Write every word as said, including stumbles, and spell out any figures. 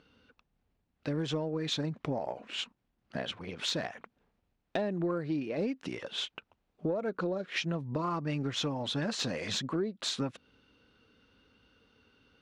There is always Saint Paul's, as we have said. And were he atheist, what a collection of Bob Ingersoll's essays greets the